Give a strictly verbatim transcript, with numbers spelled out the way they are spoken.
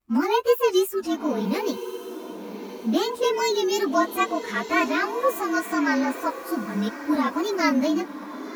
मलाई त्यसै रिस उठेको होइन नि। ब्याङ्कले मैले मेरो बच्चाको खाता राम्रोसँग सम्हाल्न सक्छु भन्ने कुरा पनि मान्दैन।